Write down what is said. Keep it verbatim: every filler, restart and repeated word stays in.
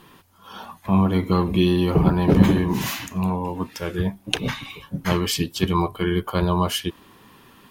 Umurenge wabwiye Yohana imbibi n'uwa Butare na Bishekeri mu karere ka Nyamasheke.